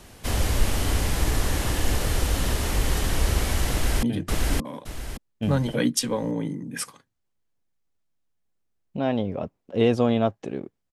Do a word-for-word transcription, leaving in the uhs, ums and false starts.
見るときはうん。何が一番多いんですかね。何が映像になってる